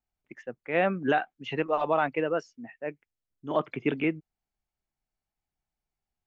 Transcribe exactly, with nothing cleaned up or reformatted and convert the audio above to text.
تكسب كام؟ لا، مش هتبقى عباره عن كده، بس محتاج نقط كتير جدا.